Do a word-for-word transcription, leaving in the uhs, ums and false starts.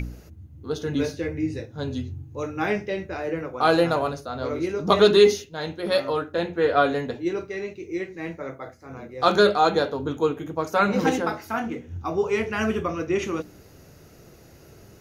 West Indies West Indies है हाँ जी, और नाइन टेन पे आयरलैंड आयरलैंड अफगानिस्तान है, और ये लोग बांग्लादेश नाइन पे है और टेन पे आयरलैंड है। ये लोग कह रहे हैं कि एट नाइन पे अगर पाकिस्तान आ गया, अगर आ गया तो बिल्कुल, क्योंकि पाकिस्तान हमेशा पाकिस्तान के अब वो एट नाइन में जो बांग्लादेश और